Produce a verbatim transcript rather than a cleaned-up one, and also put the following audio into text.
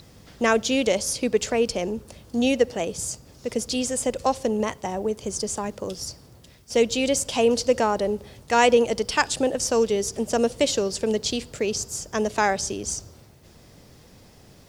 Now Judas, who betrayed him, knew the place, because Jesus had often met there with his disciples. So Judas came to the garden, guiding a detachment of soldiers and some officials from the chief priests and the Pharisees.